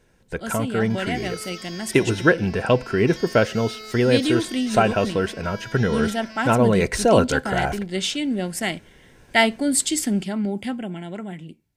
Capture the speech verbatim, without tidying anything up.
The Conquering Creative. It was written to help creative professionals, freelancers, side hustlers, and entrepreneurs not only excel at their craft, Russian व्यवसाय टायकून्सची संख्या मोठ्या प्रमाणावर वाढली.